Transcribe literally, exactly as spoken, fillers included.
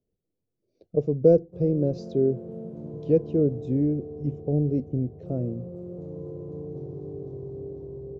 Of a bad paymaster, get your due if only in kind.